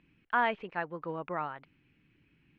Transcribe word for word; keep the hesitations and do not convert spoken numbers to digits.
I think I will go abroad.